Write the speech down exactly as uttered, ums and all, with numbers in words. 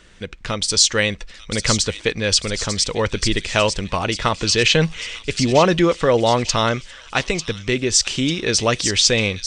when it comes to strength, when it comes to fitness, when it comes to orthopedic health and body composition. If you want to do it for a long time, I think the biggest key is, like you're saying,